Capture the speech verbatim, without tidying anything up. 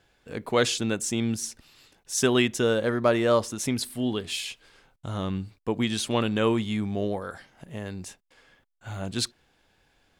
a question that seems silly to everybody else, that seems foolish, um, but we just want to know you more, and uh, just